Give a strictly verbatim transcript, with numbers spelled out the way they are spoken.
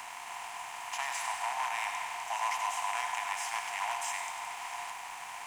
Često govorim ono što su rekli mi sveti oci,